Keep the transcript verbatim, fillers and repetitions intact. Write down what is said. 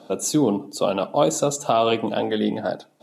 Integration zu einer äußerst haarigen Angelegenheit.